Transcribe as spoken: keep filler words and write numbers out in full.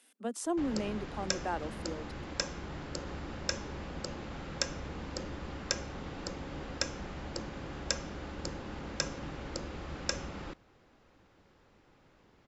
but some remained upon the battlefield.